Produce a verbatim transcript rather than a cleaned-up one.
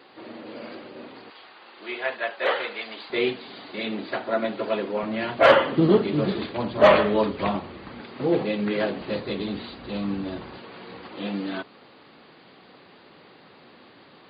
We had that tested in the States, in Sacramento, California. Mm-hmm. It was sponsored by the World Bank. Oh. Then we had tested in in, uh, in uh,